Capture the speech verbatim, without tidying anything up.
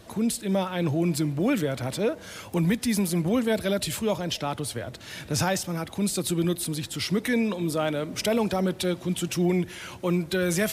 Kunst immer einen hohen Symbolwert hatte und mit diesem Symbolwert relativ früh auch einen Statuswert. Das heißt, man hat Kunst dazu benutzt, um sich zu schmücken, um seine Stellung damit äh, kundzutun und äh, sehr